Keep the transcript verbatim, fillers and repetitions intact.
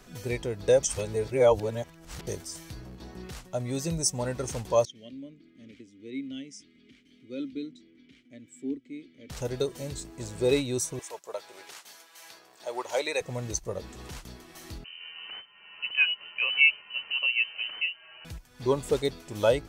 greater depth when the rear when it tilts. I'm using this monitor from past one month and it is very nice, well built, and four K at thirty-two inch is very useful for productivity. I would highly recommend this product. Don't forget to like,